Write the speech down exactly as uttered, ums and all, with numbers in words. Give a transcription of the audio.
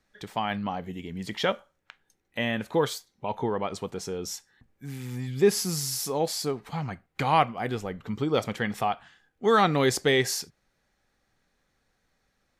to find my video game music show. And of course, While Cool Robot is what this is. This is also, oh my god, I just like completely lost my train of thought. We're on Noise Space.